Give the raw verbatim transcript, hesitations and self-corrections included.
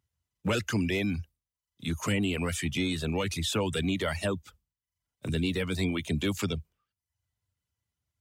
welcomed in Ukrainian refugees, and rightly so. They need our help, and they need everything we can do for them.